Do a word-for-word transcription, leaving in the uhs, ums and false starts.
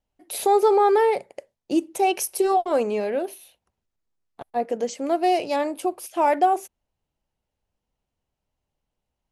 Son zamanlar It Takes Two oynuyoruz arkadaşımla ve yani çok sardı